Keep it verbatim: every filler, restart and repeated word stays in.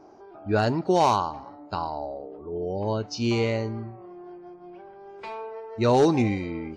悬挂岛罗间。有女